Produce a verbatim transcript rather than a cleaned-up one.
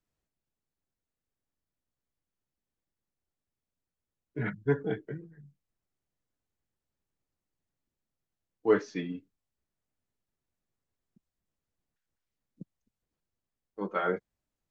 Pues sí, total.